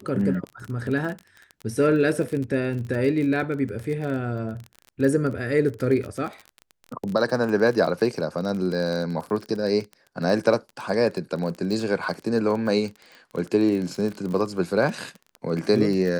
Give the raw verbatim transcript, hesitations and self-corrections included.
كده مم. ومخمخ لها. بس هو للاسف انت انت قايل لي اللعبه بيبقى فيها لازم ابقى قايل الطريقه، صح؟ خد بالك انا اللي بادي على فكره، فانا اللي المفروض كده ايه. انا قايل ثلاث حاجات، انت ما قلتليش غير حاجتين اللي هم ايه. قلت لي صينيه البطاطس بالفراخ، وقلت ايوه. لي